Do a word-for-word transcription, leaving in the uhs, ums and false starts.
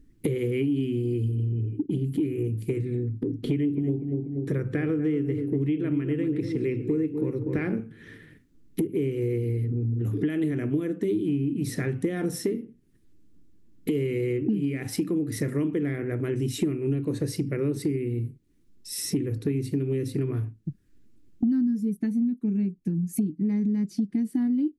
eh, y, y que, que quieren como, como tratar de descubrir la manera en que se le puede cortar eh, los planes a la muerte y, y saltearse. Eh, y así como que se rompe la, la maldición, una cosa así, perdón si, si lo estoy diciendo muy así nomás. No, no, sí, estás en lo correcto. Sí, la, la chica sale